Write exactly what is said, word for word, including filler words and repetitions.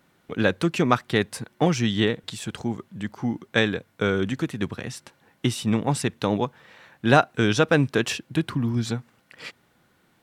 la Tokyo Market en juillet, qui se trouve du coup, elle, euh, du côté de Brest. Et sinon, en septembre, la euh, Japan Touch de Toulouse.